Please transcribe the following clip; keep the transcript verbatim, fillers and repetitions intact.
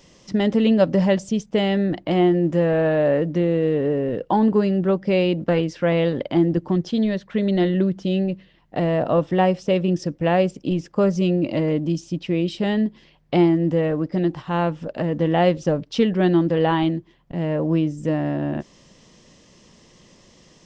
dismantling of the health system and uh, the ongoing blockade by Israel and the continuous criminal looting uh, of life-saving supplies is causing uh, this situation. And uh, we cannot have uh, the lives of children on the line uh, with uh,